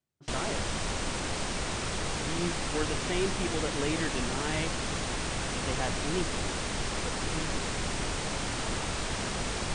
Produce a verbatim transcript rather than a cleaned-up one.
Messiah. These were the same people that later denied that they had anything but Caesar.